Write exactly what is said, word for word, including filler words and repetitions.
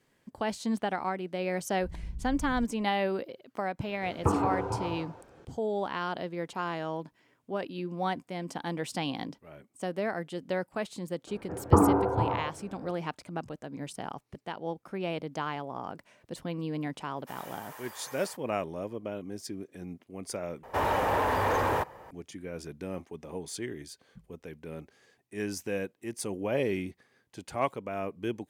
questions that are already there. So sometimes, you know, for a parent, it's hard to pull out of your child what you want them to understand. Right. So there are just, there are questions that you can specifically ask. You don't really have to come up with them yourself, but that will create a dialogue between you and your child about love. Which that's what I love about it, Missy. And once I, what you guys have done with the whole series, what they've done is that it's a way to talk about biblical